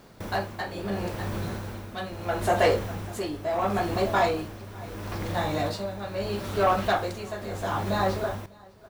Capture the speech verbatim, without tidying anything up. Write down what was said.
อันนี้มันมันมันสเตจสี่แปลว่ามันไม่ไปไหนแล้วใช่ไหมมันไม่ย้อนกลับไปที่สเตจสามได้ใช่ไหม